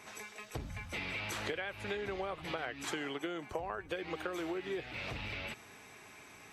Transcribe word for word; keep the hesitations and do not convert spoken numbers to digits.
Good afternoon and welcome back to Lagoon Park. Dave McCurley with you.